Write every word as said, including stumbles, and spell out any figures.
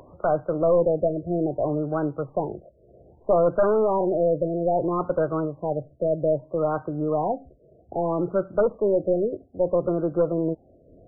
price to lower their down payment to only one percent. So it's only out in Arizona right now, but they're going to try to spread this throughout the U S Um, so it's basically a grant that they're going to be giving